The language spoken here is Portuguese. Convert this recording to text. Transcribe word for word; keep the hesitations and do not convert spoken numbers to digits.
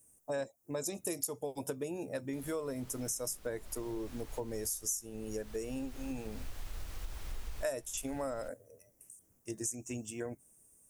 É, mas eu entendo seu ponto, é bem, é bem violento nesse aspecto no começo, assim, e é bem... É, tinha uma... Eles entendiam